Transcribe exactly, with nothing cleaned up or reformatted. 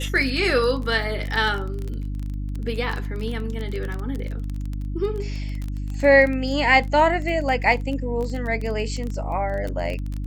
for you, but, um, but yeah, for me, I'm gonna do what I want to do. For me, I thought of it like, I think rules and regulations are, like,